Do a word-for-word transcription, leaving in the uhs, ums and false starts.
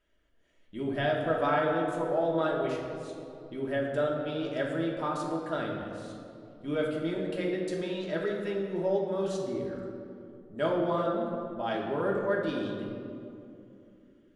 You have provided for all my wishes. You have done me every possible kindness. You have communicated to me everything you hold most dear. No one, by word or deed,